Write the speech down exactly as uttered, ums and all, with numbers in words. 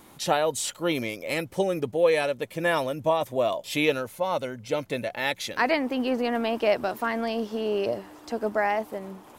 child screaming and pulling the boy out of the canal in Bothwell. She and her father jumped into action. I didn't think he was going to make it, but finally he took a breath and